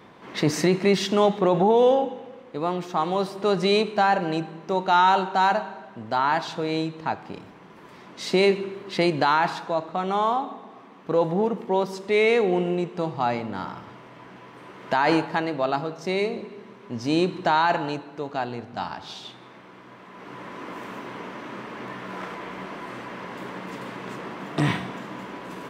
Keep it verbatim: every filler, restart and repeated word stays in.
श्री श्रीकृष्ण प्रभु एवं समस्त जीव तार नित्यकाल तार दास हয়েই থাকে। সে সেই দাস কখনো প্রভুর পৃষ্ঠে উন্নীত হয় না। তাই এখানে বলা হচ্ছে জীব তার নিত্যকালের দাস।